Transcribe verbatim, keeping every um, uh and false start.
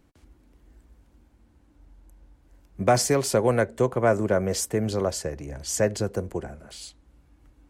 Va ser el segon actor que va durar més temps a la sèrie, setze temporades.